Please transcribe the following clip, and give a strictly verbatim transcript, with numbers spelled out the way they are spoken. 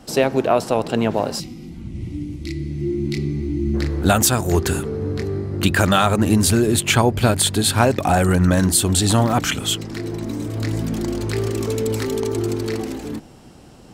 sehr gut ausdauertrainierbar ist. Lanzarote. Die Kanareninsel ist Schauplatz des Halb-Ironman zum Saisonabschluss.